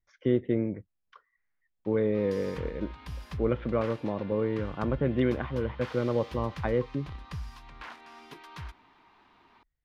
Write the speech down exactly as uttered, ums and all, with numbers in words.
سكيتنج و... ولف بالعربيات مع عربوية. عامة دي من أحلى الرحلات اللي أنا بطلعها في حياتي.